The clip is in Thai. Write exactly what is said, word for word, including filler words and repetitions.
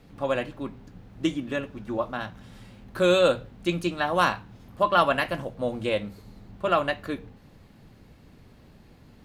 พอเวลาที่กูได้ยินเรื่องแล้วกูยั่วมากคือจริงๆแล้วว่าพวกเราวันนัดกันหกโมงเย็นพวกเรานัดคือ